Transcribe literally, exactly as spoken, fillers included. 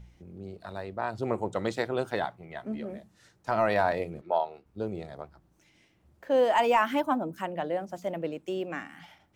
มีอะไรบ้างซึ่งมันคงจะไม่ใช่แค่เรื่องขยะเพียงอย่างเดียวเนี่ยทางอารยาเองเนี่ยมองเรื่องนี้ยังไงบ้างครับคืออารยาให้ความสำคัญกับเรื่อง sustainability มา